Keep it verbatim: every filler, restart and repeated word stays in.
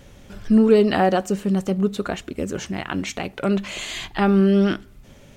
Nudeln äh, dazu führen, dass der Blutzuckerspiegel so schnell ansteigt. Und ähm,